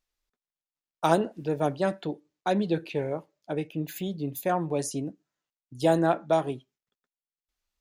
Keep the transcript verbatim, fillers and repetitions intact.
Anne devint bientôt amie de cœur avec une fille d'une ferme voisine, Diana Barry.